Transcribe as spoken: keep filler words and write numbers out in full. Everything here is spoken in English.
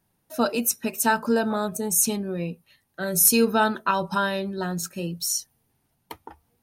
For its spectacular mountain scenery and sylvan alpine landscapes.